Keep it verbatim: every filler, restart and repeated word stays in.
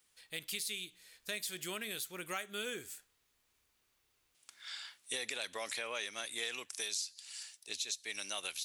And Kissy, thanks for joining us. What a great move. Yeah, g'day, Bronk. How are you, mate? Yeah, look, there's there's just been another